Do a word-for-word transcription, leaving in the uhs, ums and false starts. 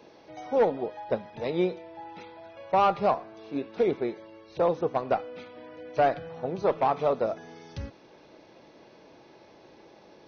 错误等原因，发票需退回销售方的，在红色发票的